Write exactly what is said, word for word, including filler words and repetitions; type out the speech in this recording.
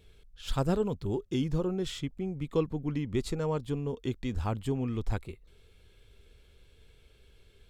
সাধারণত এই ধরনের শিপিং বিকল্পগুলি বেছে নেওয়ার জন্য একটি ধার্য মূল্য থাকে।